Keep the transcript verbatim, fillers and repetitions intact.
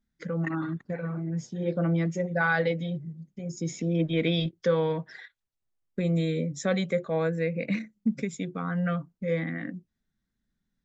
Micromacro, sì, economia aziendale, di, sì, sì, sì, diritto, quindi solite cose che, che si fanno. eh,